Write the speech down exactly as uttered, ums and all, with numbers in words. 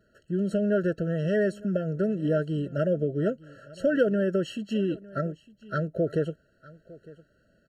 윤석열 대통령의 해외 순방 등 이야기 나눠보고요. 설 연휴에도 쉬지 않, 않고 계속